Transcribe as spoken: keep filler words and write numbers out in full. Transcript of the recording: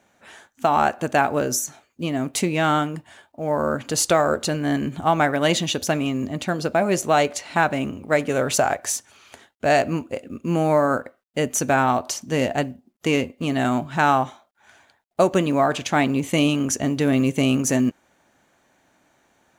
thought that that was, you know, too young or to start. And then all my relationships, I mean, in terms of, I always liked having regular sex, but m- more it's about the, uh, the, you know, how open you are to trying new things and doing new things. And